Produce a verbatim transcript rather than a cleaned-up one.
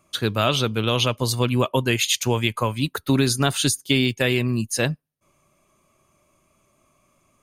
Chyba, żeby loża pozwoliła odejść człowiekowi, który zna wszystkie jej tajemnice.